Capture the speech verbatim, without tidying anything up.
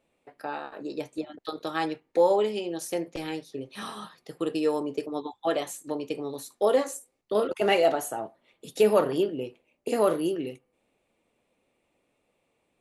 Acá, y ellas llevan tantos años, pobres e inocentes ángeles. ¡Ah! Te juro que yo vomité como dos horas, vomité como dos horas todo lo que me había pasado. Es que es horrible, es horrible.